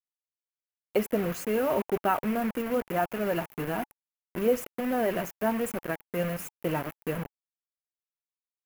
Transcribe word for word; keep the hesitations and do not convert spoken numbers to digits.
Este museo ocupa un antiguo teatro de la ciudad y es una de las grandes atracciones de la región.